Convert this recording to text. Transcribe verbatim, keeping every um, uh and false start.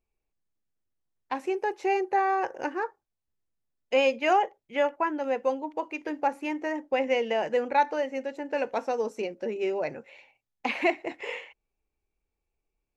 A ciento ochenta, ajá. Eh, yo, yo cuando me pongo un poquito impaciente después de, la- de un rato de ciento ochenta lo paso a doscientos y bueno,